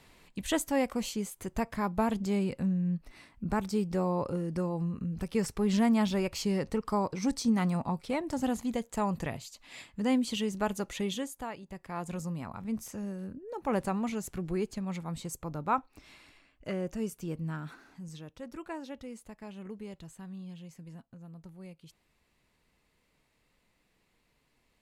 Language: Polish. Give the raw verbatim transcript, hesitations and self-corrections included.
I przez to jakoś jest taka bardziej, bardziej do, do takiego spojrzenia, że jak się tylko rzuci na nią okiem, to zaraz widać całą treść. Wydaje mi się, że jest bardzo przejrzysta i taka zrozumiała, więc no polecam, może spróbujecie, może Wam się spodoba. To jest jedna z rzeczy. Druga z rzeczy jest taka, że lubię czasami, jeżeli sobie zanotowuję jakieś